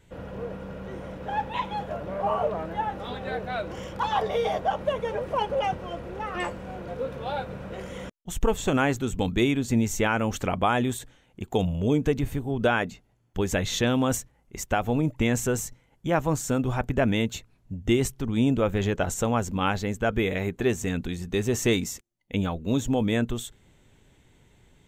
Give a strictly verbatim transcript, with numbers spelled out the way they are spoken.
Os profissionais dos bombeiros iniciaram os trabalhos e com muita dificuldade, pois as chamas estavam intensas e avançando rapidamente, destruindo a vegetação às margens da B R trezentos e dezesseis. Em alguns momentos,